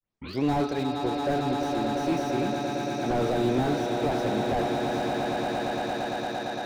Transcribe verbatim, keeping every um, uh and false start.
És un altre important silenci en els animals placentaris.